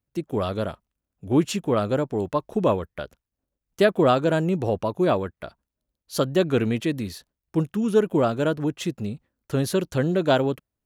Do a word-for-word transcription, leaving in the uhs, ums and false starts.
तीं कुळागरां. गोंयचीं कुळागरां पळोवपाक खूब आवडटात. त्या कुळागरांनी भोंवपाकूय आवडटा. सध्या गरमेचे दीस, पूण तूं जर कुळागरांत वचशीत न्ही, थंयसर थंड गारवो